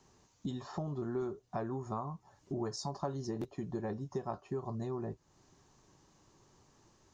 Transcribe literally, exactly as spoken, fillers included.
Il fonde le à Louvain où est centralisée l'étude de la littérature néolatine.